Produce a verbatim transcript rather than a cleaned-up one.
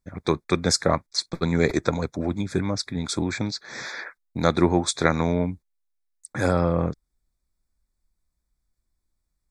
To, to dneska splňuje i ta moje původní firma Screening Solutions. Na druhou stranu